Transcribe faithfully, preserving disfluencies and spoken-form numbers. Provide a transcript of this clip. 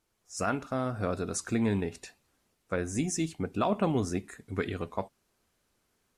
Sandra hörte das Klingeln nicht, weil sie sich mit lauter Musik über ihre Kopfhörer